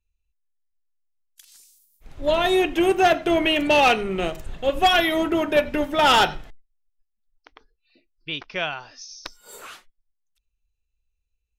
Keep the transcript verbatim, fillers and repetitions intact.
Why you do that to me, man? Why you do that to Vlad? Because